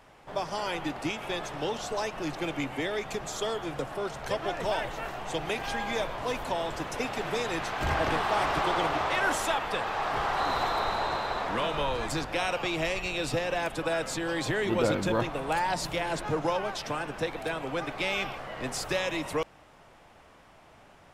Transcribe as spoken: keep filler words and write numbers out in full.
Behind, the defense most likely is going to be very conservative the first couple calls. So make sure you have play calls to take advantage of the fact that they're going to be intercepted. Romo has got to be hanging his head after that series. Here he was attempting the last gasp heroics, trying to take him down to win the game. Instead, he throws.